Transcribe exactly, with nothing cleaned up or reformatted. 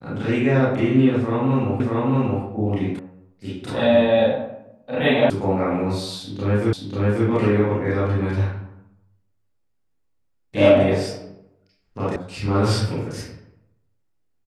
Riga Pini Roma, Roma, Juli. Eh, Riga. Supongamos, ¿dónde fue, dónde fue por Riga? Porque es la primera. Pini es. No, qué malos.